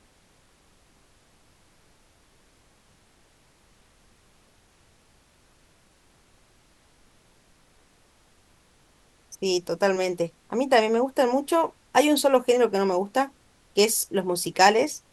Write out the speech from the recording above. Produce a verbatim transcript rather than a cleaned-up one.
Sí, totalmente. A mí también me gustan mucho. Hay un solo género que no me gusta, que es los musicales.